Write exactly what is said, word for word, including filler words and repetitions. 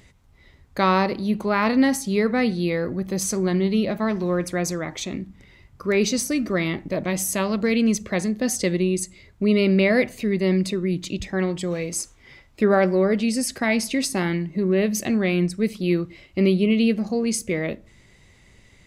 God, you gladden us year by year with the solemnity of our Lord's resurrection. Graciously grant that by celebrating these present festivities, we may merit through them to reach eternal joys. Through our Lord Jesus Christ, your Son, who lives and reigns with you in the unity of the Holy Spirit,